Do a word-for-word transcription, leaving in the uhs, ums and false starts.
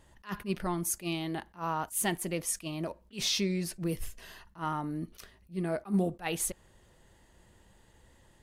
acne-prone skin, uh, sensitive skin, or issues with, um, you know, a more basic